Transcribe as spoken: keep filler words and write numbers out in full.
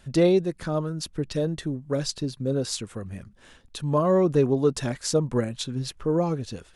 Today the Commons pretend to wrest his minister from him. Tomorrow they will attack some branch of his prerogative.